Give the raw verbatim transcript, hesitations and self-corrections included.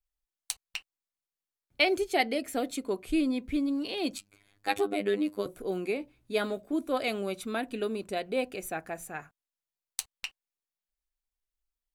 En tich adek saa ochiko okinyi, piny ng'ich kata obedo ni koth onge, yamo kutho e ng'wech mar kilomita adek e saa ka saa.